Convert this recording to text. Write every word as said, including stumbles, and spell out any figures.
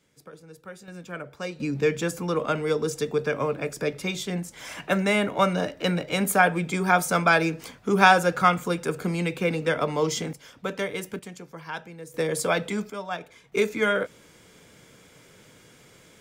This person, this person isn't trying to play you. They're just a little unrealistic with their own expectations. And then on the in the inside, we do have somebody who has a conflict of communicating their emotions, but there is potential for happiness there. So I do feel like if you're